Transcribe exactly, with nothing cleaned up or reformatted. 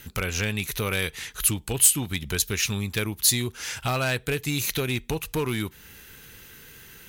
pre ženy, ktoré chcú podstúpiť bezpečnú interrupciu, ale aj pre tých, ktorí podporujú